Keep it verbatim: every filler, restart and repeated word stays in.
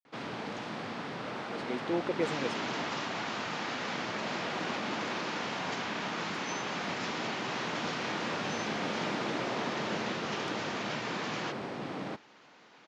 ¿Y tú qué piensas de eso?